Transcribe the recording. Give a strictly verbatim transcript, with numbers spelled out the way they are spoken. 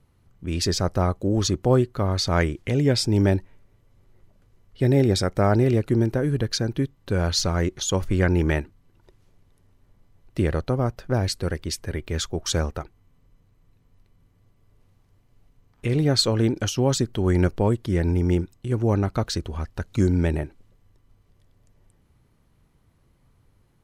viisisataakuusi poikaa sai Elias-nimen ja neljäsataaneljäkymmentäyhdeksän tyttöä sai Sofia-nimen. Tiedot ovat Väestörekisterikeskukselta. Elias oli suosituin poikien nimi jo vuonna kaksituhattakymmenen.